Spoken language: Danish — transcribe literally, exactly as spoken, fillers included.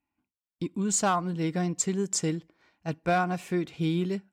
I udsagnet ligger en tillid til, at børn er født hele